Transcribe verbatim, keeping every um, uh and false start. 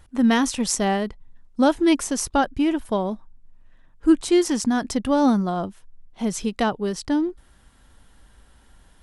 The Master said, "Love makes a spot beautiful. Who chooses not to dwell in love? Has he got wisdom?"